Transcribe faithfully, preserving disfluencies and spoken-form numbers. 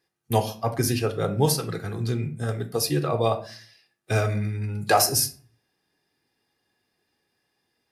noch abgesichert werden muss, damit da kein Unsinn äh, mit passiert. Aber ähm, das ist